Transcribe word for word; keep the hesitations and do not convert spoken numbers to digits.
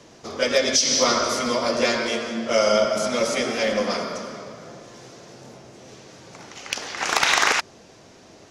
dagli anni cinquanta fino agli anni eh, fino alla fine degli anni novanta.